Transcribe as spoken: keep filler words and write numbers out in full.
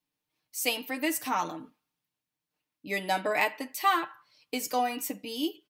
Same for this column. Your number at the top is going to be